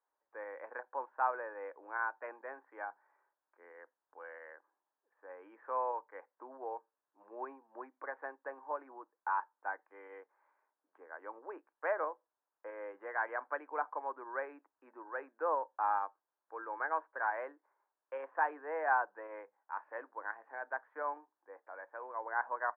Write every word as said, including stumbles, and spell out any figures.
este, es responsable de una tendencia que pues se hizo, que estuvo muy muy presente en Hollywood hasta que llega John Wick, pero eh, llegarían películas como The Raid y The Raid dos a por lo menos traer esa idea de hacer buenas escenas de acción, de establecer una buena